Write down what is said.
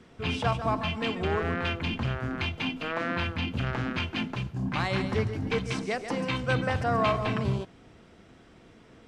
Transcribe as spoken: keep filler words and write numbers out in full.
chop up me wood. My dick, it's getting the better of me.